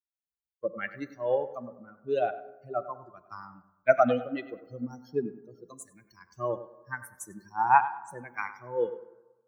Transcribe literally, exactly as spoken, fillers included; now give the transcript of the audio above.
กฎหมายที่เขากำหนดมาเพื่อให้เราต้องปฏิบัติตามและตอนนี้ก็มีกฎเพิ่มมากขึ้นก็คือต้องใส่หน้ากากเข้าห้างสรรพสินค้าใส่หน้ากากเข้า